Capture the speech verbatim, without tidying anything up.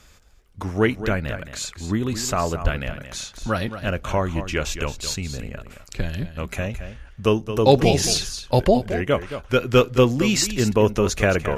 Great, Great dynamics, dynamics, really, really solid, solid dynamics, dynamics. Right. And a car, and a car you just you don't just see many of. Okay. Okay. The the Opals. least Opal. There you go. The the the, the least in both those categories,